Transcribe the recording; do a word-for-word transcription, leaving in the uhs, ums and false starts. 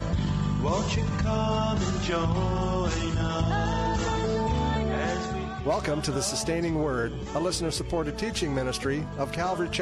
Won't you come and join us as we... Welcome to the Sustaining Word, a listener-supported teaching ministry of Calvary Chapel.